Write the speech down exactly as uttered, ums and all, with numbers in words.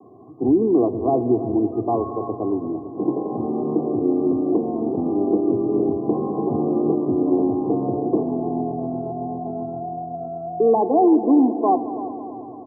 Stream les ràdios municipals de Catalunya. La veu d'un poble.